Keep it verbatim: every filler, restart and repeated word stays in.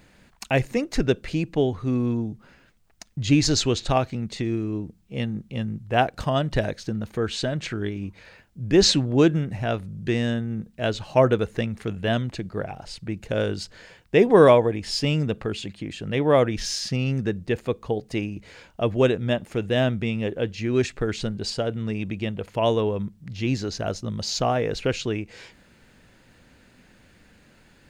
I think to the people who Jesus was talking to in in that context in the first century, this wouldn't have been as hard of a thing for them to grasp because they were already seeing the persecution. They were already seeing the difficulty of what it meant for them being a, a Jewish person to suddenly begin to follow a, Jesus as the Messiah, especially